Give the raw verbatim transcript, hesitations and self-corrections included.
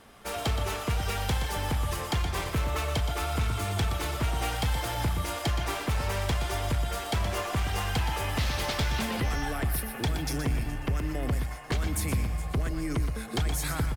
One life, one dream, one moment, one team, one you, lights high.